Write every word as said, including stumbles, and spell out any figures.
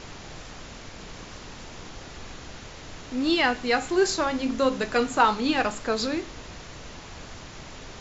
Нет, я слышу анекдот до конца, мне расскажи.